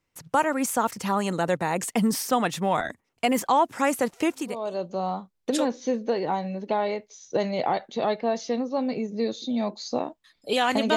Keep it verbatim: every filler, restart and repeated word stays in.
buttery soft Italian leather bags, and so much more. And is all priced at fifty Bu arada. Değil Çok... mi? Siz de yani gayet hani arkadaşlarınızla mı izliyorsun yoksa? Yani hani ben